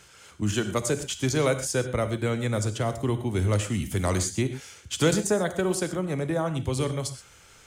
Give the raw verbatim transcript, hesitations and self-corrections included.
Už dvacet čtyři let se pravidelně na začátku roku vyhlašují finalisti. Čtveřice, na kterou se kromě mediální pozornost